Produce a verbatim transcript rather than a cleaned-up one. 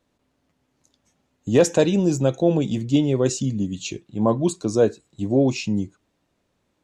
Я старинный знакомый Евгения Васильевича и, могу сказать, его ученик.